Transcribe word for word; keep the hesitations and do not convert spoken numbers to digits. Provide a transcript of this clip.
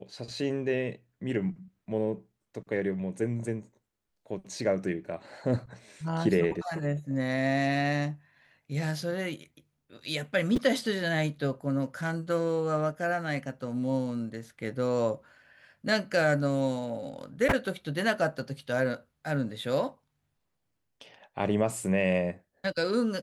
写真で見るものとかよりも全然こう違うというかああ、綺そう麗でした。なんですね。いや、それ、いやっぱり見た人じゃないと、この感動はわからないかと思うんですけど、なんかあの、出るときと出なかったときとある、あるんでしょ？ありますね。なんか運が、